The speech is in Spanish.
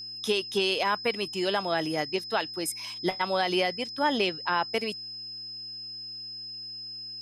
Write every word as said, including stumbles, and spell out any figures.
¿Qué, qué ha permitido la modalidad virtual? Pues la modalidad virtual le ha permitido